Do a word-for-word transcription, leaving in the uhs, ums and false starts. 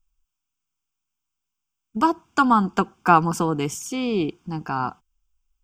バットマンとかもそうですし、なんか、